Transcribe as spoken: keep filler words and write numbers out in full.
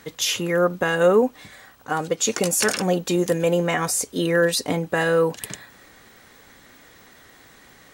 a cheer bow, um, but you can certainly do the Minnie Mouse ears and bow